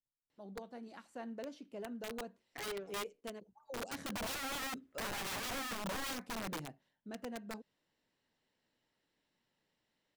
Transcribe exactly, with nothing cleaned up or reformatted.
موضوع تاني احسن، بلاش الكلام دوت. ايوه إيه تنبهوا واخذوا موضوع كان بها، ما تنبهوا